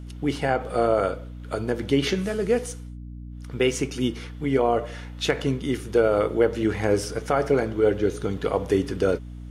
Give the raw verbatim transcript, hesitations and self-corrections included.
We have a, a navigation delegate. Basically, we are checking if the web view has a title, and we are just going to update the